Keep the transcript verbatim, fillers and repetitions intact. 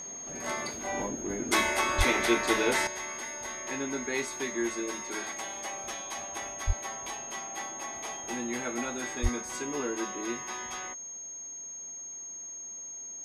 Change it to this, and then the bass figures into it. And then you have another thing that's similar to D.